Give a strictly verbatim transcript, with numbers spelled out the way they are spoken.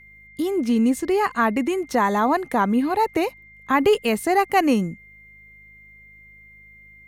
ᱤᱧ ᱡᱤᱱᱤᱥ ᱨᱮᱭᱟᱜ ᱟᱹᱰᱤᱫᱤᱱ ᱪᱟᱞᱟᱣᱟᱱ ᱠᱟᱹᱢᱤᱦᱚᱨᱟ ᱛᱮ ᱟᱹᱰᱤ ᱮᱥᱮᱨ ᱟᱠᱟᱱᱟᱹᱧ ᱾